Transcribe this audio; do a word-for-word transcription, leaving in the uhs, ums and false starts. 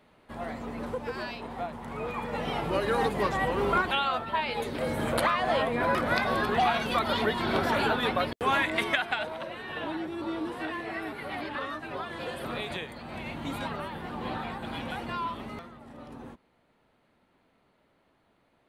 Bye. Bye. Well, you're on the bus. Oh, Paige. Riley. What? A J.